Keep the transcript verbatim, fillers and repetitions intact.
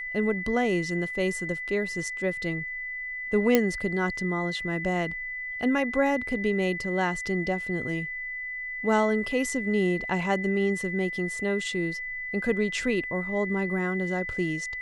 and would blaze in the face of the fiercest drifting. The winds could not demolish my bed, and my bread could be made to last indefinitely. While in case of need I had the means of making snowshoes and could retreat or hold my ground as I pleased.